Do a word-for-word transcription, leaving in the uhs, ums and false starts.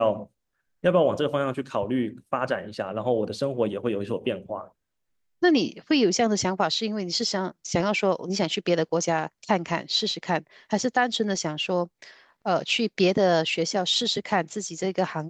要不要往这个方向去考虑发展一下，然后我的生活也会有所变化。那你会有这样的想法，是因为你是想想要说你想去别的国家看看试试看，还是单纯的想说，呃，去别的学校试试看自己这个行